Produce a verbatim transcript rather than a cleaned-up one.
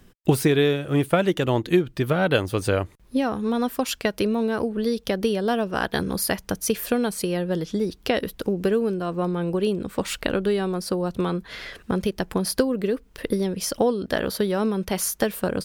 Och ser det ungefär likadant ut i världen så att säga? Ja, man har forskat i många olika delar av världen och sett att siffrorna ser väldigt lika ut oberoende av vad man går in och forskar. Och då gör man så att man, man tittar på en stor grupp i en viss ålder och så gör man tester för att